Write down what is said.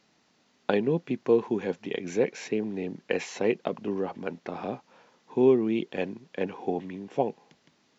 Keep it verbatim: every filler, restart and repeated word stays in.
I know people who have the exact name as Syed Abdulrahman Taha Ho Rui An and Ho Minfong